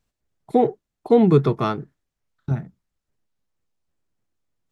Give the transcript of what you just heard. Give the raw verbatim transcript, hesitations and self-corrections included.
こ、昆布とか、はい。